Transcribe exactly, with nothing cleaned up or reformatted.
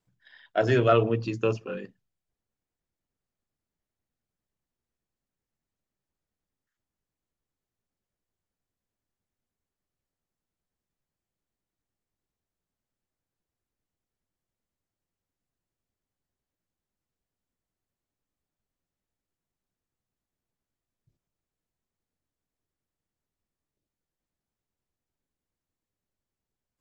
Ha sido algo muy chistoso para mí.